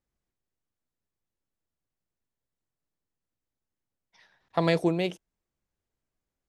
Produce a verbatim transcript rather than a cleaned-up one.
ทำไมคุณไม่